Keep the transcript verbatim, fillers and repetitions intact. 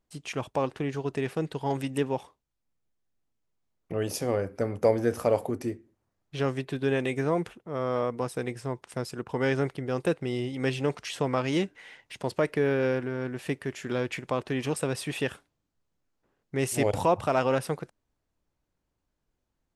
Si tu leur parles tous les jours au téléphone, tu auras envie de les voir. Oui, c'est vrai. T'as, t'as envie d'être à leur côté. J'ai envie de te donner un exemple. Euh, bon, c'est un exemple, enfin, c'est le premier exemple qui me vient en tête, mais imaginons que tu sois marié. Je pense pas que le, le fait que tu, la- tu le parles tous les jours, ça va suffire. Mais c'est Ouais. propre à la relation que